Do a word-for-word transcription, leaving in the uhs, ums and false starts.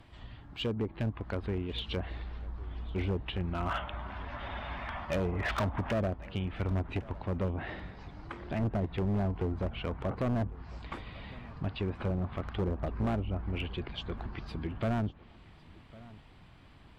Przebieg ten pokazuje jeszcze rzeczy na e, z komputera, takie informacje pokładowe. Pamiętajcie, u mnie to jest zawsze opłacone. Macie wystawioną fakturę V A T marża, możecie też to kupić sobie gwarant.